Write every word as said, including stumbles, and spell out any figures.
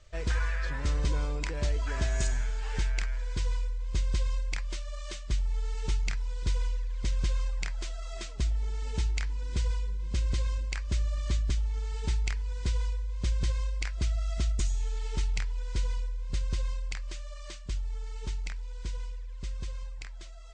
Turn on deck, yeah.